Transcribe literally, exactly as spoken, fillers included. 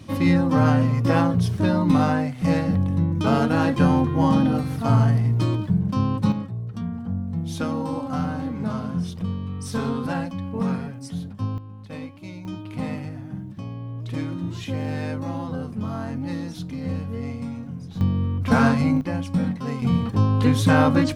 Feel right, doubts fill my head, but I don't wanna fight. So I must select words, taking care to share all of my misgivings, trying desperately to salvage